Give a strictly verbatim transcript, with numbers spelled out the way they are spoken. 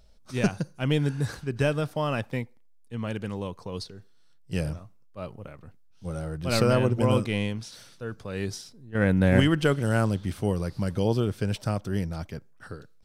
Yeah. I mean, the, the deadlift one, I think it might have been a little closer. Yeah. You know, but whatever. Whatever. Whatever so that would have been World a, Games, third place. You're in there. We were joking around like before. Like my goals are to finish top three and not get hurt.